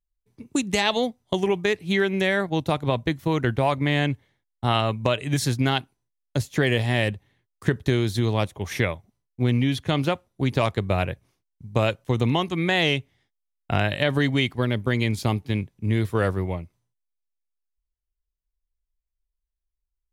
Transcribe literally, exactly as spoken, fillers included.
we dabble a little bit here and there. We'll talk about Bigfoot or Dogman, uh, but this is not a straight-ahead cryptozoological show. When news comes up, we talk about it. But for the month of May, uh, every week we're going to bring in something new for everyone.